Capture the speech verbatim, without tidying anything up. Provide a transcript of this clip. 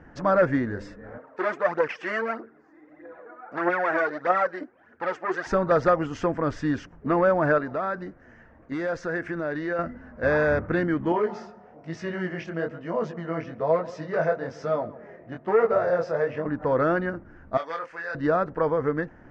maravilhas. Transnordestina não é uma realidade, transposição das águas do São Francisco não é uma realidade, e essa refinaria é, Prêmio dois, que seria um investimento de onze milhões de dólares, seria a redenção de toda essa região litorânea, agora foi adiado provavelmente